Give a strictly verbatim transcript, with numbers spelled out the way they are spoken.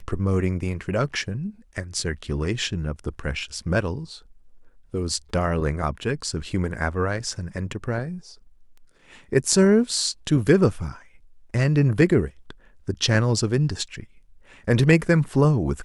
promoting the introduction and circulation of the precious metals, those darling objects of human avarice and enterprise. It serves to vivify and invigorate the channels of industry, and to make them flow with